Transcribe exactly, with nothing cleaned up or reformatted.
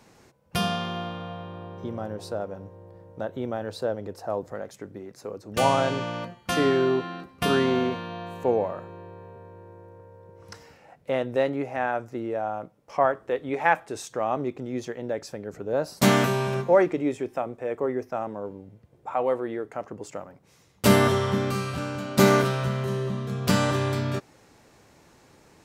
E minor seven. And that E minor seven gets held for an extra beat. So it's one, two, three, four. And then you have the uh, part that you have to strum. You can use your index finger for this, or you could use your thumb pick or your thumb, or however you're comfortable strumming.